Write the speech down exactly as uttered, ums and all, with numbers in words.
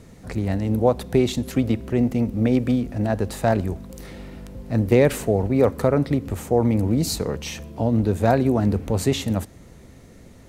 And in what patient three D printing may be an added value. And therefore, we are currently performing research on the value and the position of